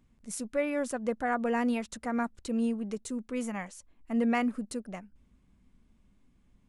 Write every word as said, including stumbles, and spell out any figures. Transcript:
The superiors of the Parabolani are to come up to me with the two prisoners and the men who took them.